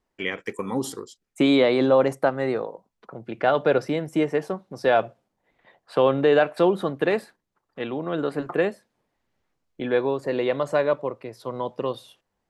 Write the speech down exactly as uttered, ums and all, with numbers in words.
pelearte con monstruos. Sí, ahí el lore está medio complicado, pero sí en sí es eso. O sea, son de Dark Souls, son tres. El uno, el dos, el tres. Y luego se le llama saga porque son otros